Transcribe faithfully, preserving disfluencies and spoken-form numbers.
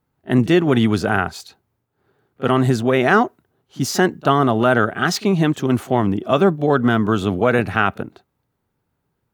and did what he was asked. But on his way out, he sent Don a letter asking him to inform the other board members of what had happened.